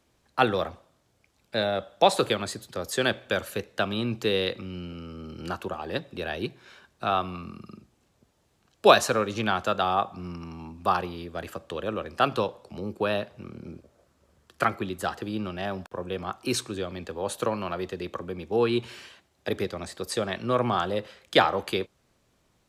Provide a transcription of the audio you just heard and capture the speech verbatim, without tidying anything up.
Allora, ehm, posto che è una situazione perfettamente, mhmm, naturale direi, uhm, può essere originata da, mhmm, vari vari fattori. Allora intanto comunque, mhmm, tranquillizzatevi, non è un problema esclusivamente vostro, non avete dei problemi voi, ripeto è una situazione normale. Chiaro che